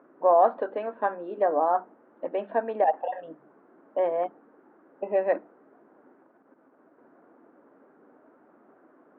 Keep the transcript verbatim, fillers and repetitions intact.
Gosto, eu tenho família lá. É bem familiar pra mim. É.